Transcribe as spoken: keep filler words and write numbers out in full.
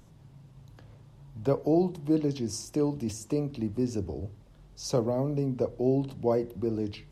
The old village is still distinctly visible, surrounding the old white village